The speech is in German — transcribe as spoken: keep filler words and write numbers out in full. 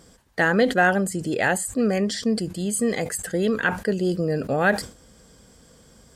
Damit waren sie die ersten Menschen, die diesen extrem abgelegenen Ort